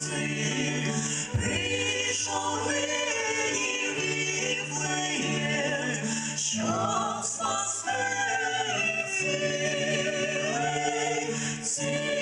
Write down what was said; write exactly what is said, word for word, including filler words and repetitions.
Пришел ныне Вифлеем, час спасения силой.